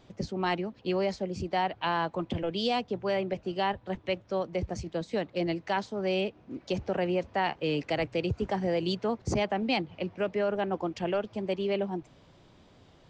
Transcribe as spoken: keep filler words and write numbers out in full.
este sumario y voy a solicitar a Contraloría que pueda investigar respecto de esta situación. En el caso de que esto revierta eh, características de delito, sea también el propio órgano Contralor quien derive los antecedentes.